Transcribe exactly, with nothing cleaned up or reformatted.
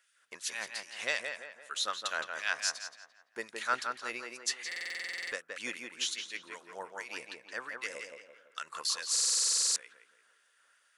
In fact, he had, for some time past, been contemplating that beauty which seemed to grow more radiant every day until